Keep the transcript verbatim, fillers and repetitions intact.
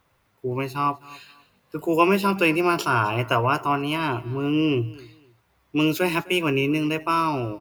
กูไม่ชอบ คือกูก็ไม่ชอบตัวเองที่มาสาย แต่ว่าตอนเนี้ยมึง มึงช่วยแฮปปีกว่านี้นิดหนึ่งได้เปล่า?